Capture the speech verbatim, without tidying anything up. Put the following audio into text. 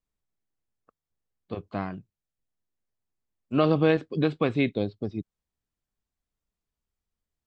Total. No, eso fue des- despuesito, despuesito.